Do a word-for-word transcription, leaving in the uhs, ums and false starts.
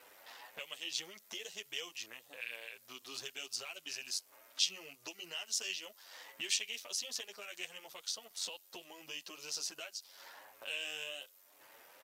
é uma região inteira rebelde, né? É, do, dos rebeldes árabes, eles tinham dominado essa região. E eu cheguei e falei assim, sem declarar guerra a nenhuma facção, só tomando aí todas essas cidades. É,